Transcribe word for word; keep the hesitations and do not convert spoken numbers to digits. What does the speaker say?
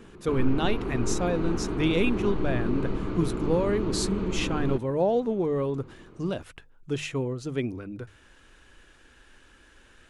So in night and silence, the angel band, whose glory will soon shine over all the world, left the shores of England.